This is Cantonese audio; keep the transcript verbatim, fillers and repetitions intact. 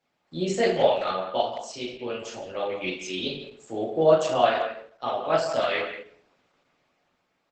意式和牛薄切半松露魚子、苦菠菜、牛骨髓。